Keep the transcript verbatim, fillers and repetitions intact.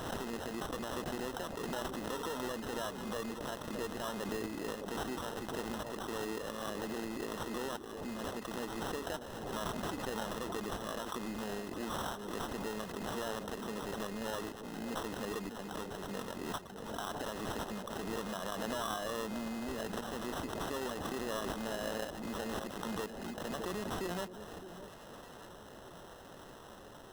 Čiže sa vyspomínate pri devätnásť rokov, len teda veľmi krátky background, aby všetci chlapci, ktorí ma počúvajú, vedeli si volať, máte keď vyššejka, má trinásť rokov, kde sa Rakovi sme už ešte boli na tom vzdialenom, pretože sme nemali, nechceli sme urobiť tam to, čo sme dali. A teraz už sa s tým akože vyrovnávame. No a my aj dneska viesli show, aj seriál, sme zanesli potom do materiálu.